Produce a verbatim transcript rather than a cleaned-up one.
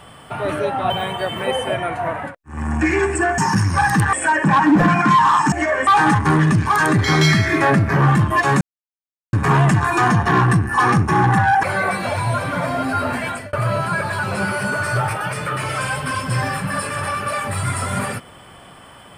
कैसे कर आएंगे अपने इस चैनल पर।